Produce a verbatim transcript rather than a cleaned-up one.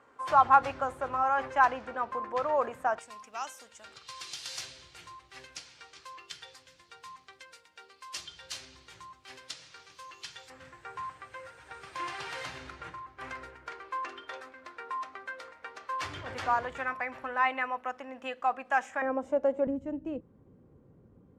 स्वाभाविक समय चार दिन पूर्व ओडिशा छुईथिबा सूचना। अधिक आलोचना फोन लाइन आम प्रतिनिधि कविता स्वयं सहित जोड़ी।